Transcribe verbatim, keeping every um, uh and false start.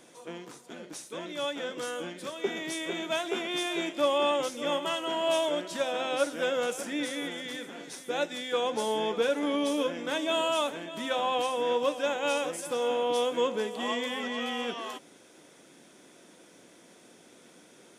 دنیای من تویی ولی دنیا منو کرده اسیر بدیامو بروم نیار بیا و دستامو بگیر